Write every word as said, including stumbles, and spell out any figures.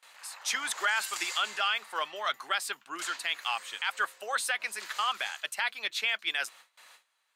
Choose Grasp of the Undying for a more aggressive bruiser tank option. After four seconds in combat, attacking a champion as